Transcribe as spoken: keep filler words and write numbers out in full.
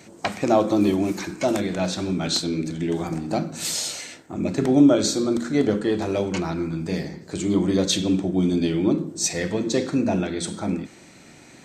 앞에 나왔던 내용을 간단하게 다시 한번 말씀드리려고 합니다. 마태복음 말씀은 크게 몇 개의 단락으로 나누는데 그 중에 우리가 지금 보고 있는 내용은 세 번째 큰 단락에 속합니다.